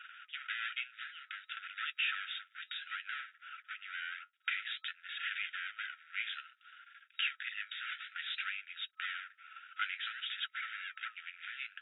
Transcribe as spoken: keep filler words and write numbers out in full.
Cupid himself may strain his bow and exhaust his power upon you in vain.